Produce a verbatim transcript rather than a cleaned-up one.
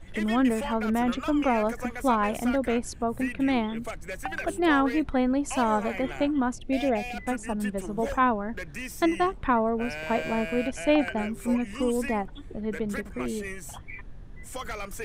and wondered how the magic umbrella could fly and obey spoken commands, but now he plainly saw that the thing must be directed by some invisible power, and that power was quite likely to save them from the cruel death that had been decreed.